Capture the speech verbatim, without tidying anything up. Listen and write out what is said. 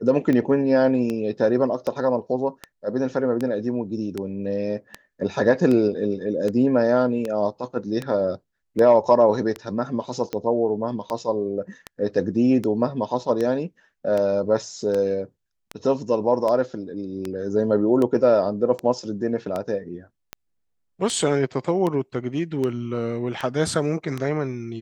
ده ممكن يكون يعني تقريبا اكتر حاجه ملحوظه ما بين الفرق ما بين القديم والجديد، وان الحاجات ال- ال- القديمه يعني اعتقد ليها ليها وقارها وهيبتها مهما حصل تطور ومهما حصل تجديد ومهما حصل يعني. آه، بس آه، بتفضل برضه عارف ال- ال- زي ما بيقولوا كده عندنا في مصر الدنيا في العتاق يعني. بص، يعني التطور والتجديد وال- والحداثة ممكن دايما